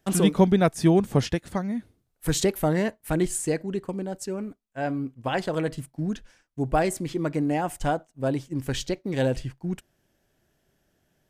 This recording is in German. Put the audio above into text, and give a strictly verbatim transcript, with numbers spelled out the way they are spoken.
Also die Kombination Versteckfange? Versteckfange fand ich sehr gute Kombination. Ähm, war ich auch relativ gut, wobei es mich immer genervt hat, weil ich im Verstecken relativ gut